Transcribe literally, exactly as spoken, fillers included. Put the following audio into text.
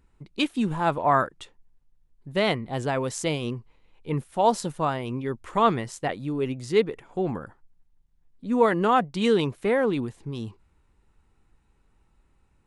If you have art, then, as I was saying, in falsifying your promise that you would exhibit Homer, you are not dealing fairly with me.